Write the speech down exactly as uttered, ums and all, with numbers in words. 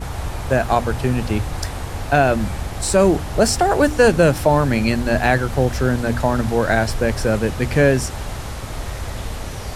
that opportunity. Um, so let's start with the, the farming and the agriculture and the carnivore aspects of it, because